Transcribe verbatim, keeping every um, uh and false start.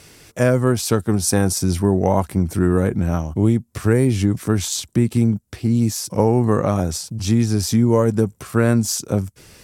Whatever circumstances we're walking through right now, we praise you for speaking peace over us. Jesus, you are the Prince of